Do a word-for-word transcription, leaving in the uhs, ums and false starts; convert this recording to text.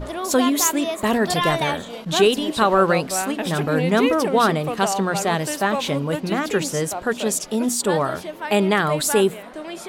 so you sleep better together. J D Power ranks Sleep Number number one in customer satisfaction with mattresses purchased in-store. And now save